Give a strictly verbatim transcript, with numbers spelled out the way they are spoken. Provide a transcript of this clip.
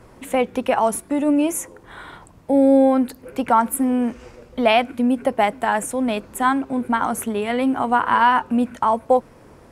fertige Ausbildung ist und die ganzen Leute, die Mitarbeiter auch so nett sind und man als Lehrling aber auch mit aufpackt.